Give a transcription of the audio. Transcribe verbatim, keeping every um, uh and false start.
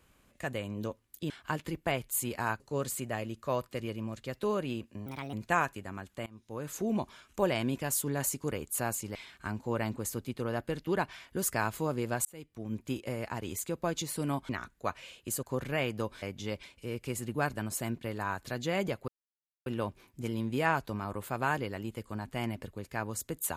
cadendo. Altri pezzi accorsi da elicotteri e rimorchiatori, rallentati da maltempo e fumo, polemica sulla sicurezza. Ancora in questo titolo d'apertura lo scafo aveva sei punti eh, a rischio, poi ci sono in acqua i soccorredo legge eh, che riguardano sempre la tragedia, quello dell'inviato Mauro Favale, la lite con Atene per quel cavo spezzato.